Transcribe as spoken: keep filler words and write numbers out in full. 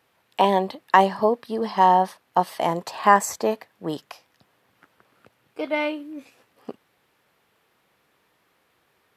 and I hope you have a fantastic week. Good day.